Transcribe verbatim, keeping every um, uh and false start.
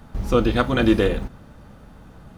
สวัสดีครับคุณอดิเดช